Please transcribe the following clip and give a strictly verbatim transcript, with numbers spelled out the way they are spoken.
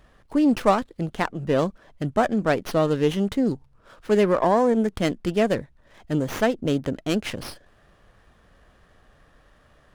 Queen Trot and Cap'n Bill and Button-Bright saw the vision too, for they were all in the tent together, and the sight made them anxious.